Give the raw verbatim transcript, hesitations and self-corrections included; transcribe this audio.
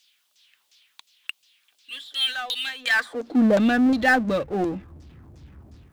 Nusrɔ̃lawo meya suku le memiɖagbe o.